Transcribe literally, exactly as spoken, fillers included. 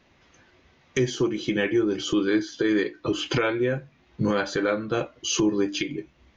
Es originario del sudeste de Australia, Nueva Zelanda, sur de Chile.